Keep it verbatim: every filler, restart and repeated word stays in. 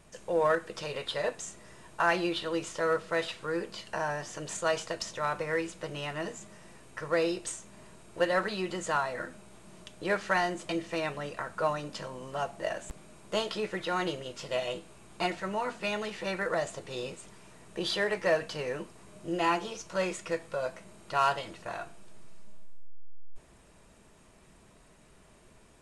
or potato chips. I usually serve fresh fruit, uh, some sliced up strawberries, bananas, grapes, whatever you desire. Your friends and family are going to love this. Thank you for joining me today. And for more family favorite recipes, be sure to go to Maggie's Place Cookbook dot info.